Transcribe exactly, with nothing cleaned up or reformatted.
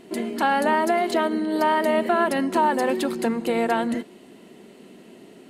Halale can lale varen taler juchtem keran.